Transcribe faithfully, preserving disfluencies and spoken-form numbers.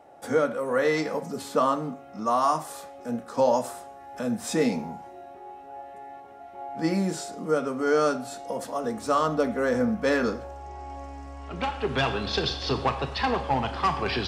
Heard a ray of the sun laugh and cough and sing. These were the words of Alexander Graham Bell. Doctor Bell insists that what the telephone accomplishes